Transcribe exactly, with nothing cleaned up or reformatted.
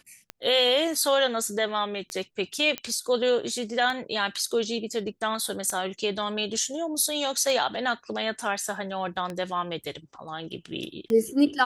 E sonra nasıl devam edecek peki? Psikolojiden yani psikolojiyi bitirdikten sonra mesela ülkeye dönmeyi düşünüyor musun? Yoksa ya ben aklıma yatarsa hani oradan devam ederim falan gibi. Kesinlikle